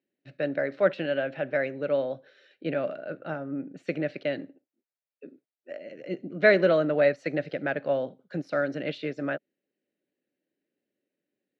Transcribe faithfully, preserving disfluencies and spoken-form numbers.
I've been very fortunate. I've had very little, you know, uh, um, significant, uh, very little in the way of significant medical concerns and issues in my